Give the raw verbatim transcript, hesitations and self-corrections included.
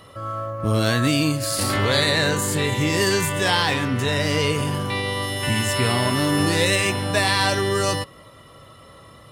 When he swears to his dying day, he's gonna make that rook